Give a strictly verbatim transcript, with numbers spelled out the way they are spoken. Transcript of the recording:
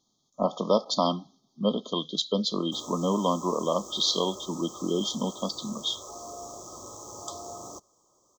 After that time, medical dispensaries were no longer allowed to sell to recreational customers.